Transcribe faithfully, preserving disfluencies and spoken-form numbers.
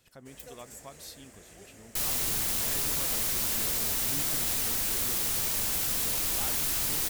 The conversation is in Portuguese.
praticamente do lado quatro cinco, assim, a gente não tá mais uma então lá a gente